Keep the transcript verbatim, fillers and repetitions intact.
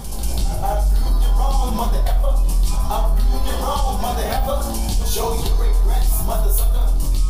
Show your regrets, mother sucker.